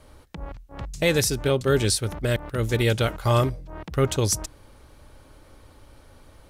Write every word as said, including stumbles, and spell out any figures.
Hey, this is Bill Burgess with Mac Pro Video dot com. Pro Tools